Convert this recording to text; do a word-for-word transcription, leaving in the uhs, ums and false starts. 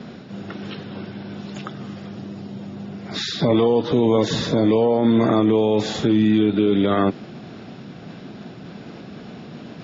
الصلاة والسلام على سيد الأنبياء